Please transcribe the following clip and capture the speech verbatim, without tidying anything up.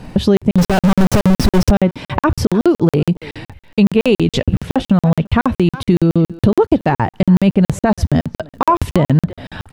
especially things about homicide and suicide, absolutely engage a professional like Kathy to to look at that and make an assessment. But often